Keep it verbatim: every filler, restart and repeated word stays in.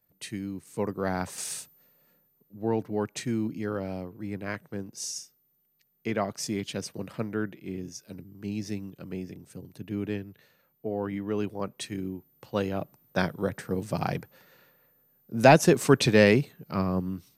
to photograph World War Two era reenactments. A D O C C H S one hundred is an amazing, amazing film to do it in, or you really want to play up that retro vibe. That's it for today. Um,